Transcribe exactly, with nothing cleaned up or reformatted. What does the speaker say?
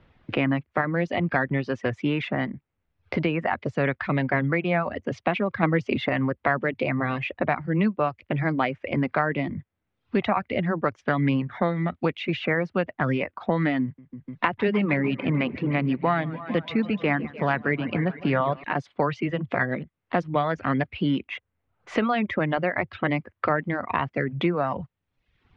Organic Farmers and Gardeners Association. Today's episode of Common Ground Radio is a special conversation with Barbara Damrosch about her new book and her life in the garden. We talked in her Brooksville, Maine home, which she shares with Elliot Coleman. After they married in nineteen ninety-one, the two began collaborating in the field as Four Seasons Farms, as well as on the page, similar to another iconic gardener-author duo.